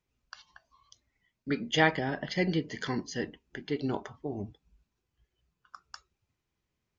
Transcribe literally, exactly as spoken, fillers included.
Mick Jagger attended the concert but did not perform.